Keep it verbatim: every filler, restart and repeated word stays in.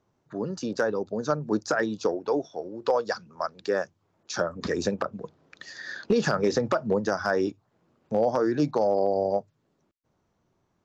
本治制度本身會製造到好多人民嘅長期性不滿。呢長期性不滿就係我去呢個